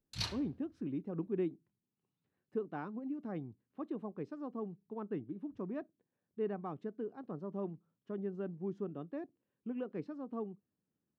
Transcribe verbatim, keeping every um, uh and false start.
có hình thức xử lý theo đúng quy định. Thượng tá Nguyễn Hữu Thành, Phó trưởng phòng Cảnh sát Giao thông Công an tỉnh Vĩnh Phúc cho biết, để đảm bảo trật tự an toàn giao thông cho nhân dân vui xuân đón Tết, lực lượng Cảnh sát Giao thông